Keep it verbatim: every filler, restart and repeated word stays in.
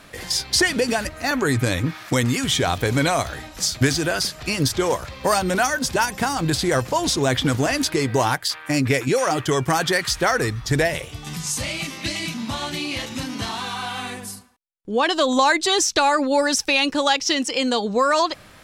Save big on everything when you shop at Menards. Visit us in-store or on menards dot com to see our full selection of landscape blocks and get your outdoor project started today. Save big money at Menards. One of the largest Star Wars fan collections in the world